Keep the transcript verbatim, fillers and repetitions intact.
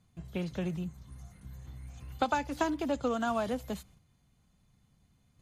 پیل کړی دي. په پاکستان کې د کرونا وایرس د